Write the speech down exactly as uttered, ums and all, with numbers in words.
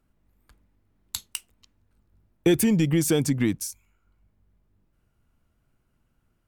eighteen degrees centigrade.